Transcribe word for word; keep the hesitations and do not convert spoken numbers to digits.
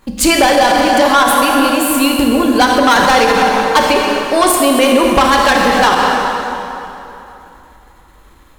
ਪਿੱਛੇ ਦਾ ਯਾਤਰੀ ਜਹਾਜ਼ ਨੇ ਮੇਰੀ ਸੀਟ ਨੂੰ ਲੱਤ ਮਾਰਦਾ ਰਿਹਾ ਅਤੇ ਉਸ ਨੇ ਮੈਨੂੰ ਬਾਹਰ ਕੱਢ ਦਿੱਤਾ।